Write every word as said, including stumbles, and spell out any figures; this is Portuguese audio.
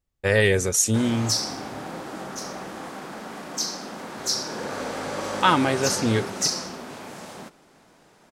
ideias assim. Ah, mas assim, eu-